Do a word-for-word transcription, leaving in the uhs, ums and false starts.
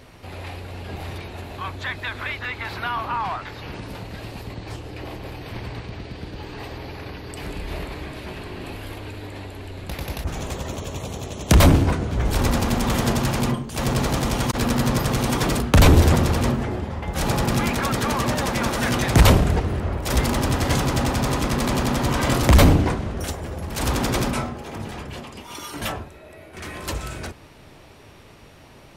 Objective Friedrich is now ours.